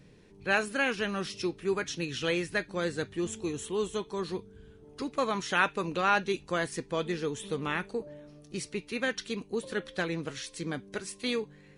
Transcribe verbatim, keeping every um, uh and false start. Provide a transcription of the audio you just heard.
razdraženošću pljuvačnih žlezda koje zapljuskuju sluzokožu, čupavom šapom gladi koja se podiže u stomaku, ispitivačkim ustreptalim vršcima prstiju,